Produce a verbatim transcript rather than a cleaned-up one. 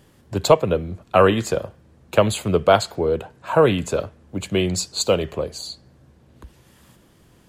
The toponym Arrayita comes from the Basque word "Harriita", which means stony place.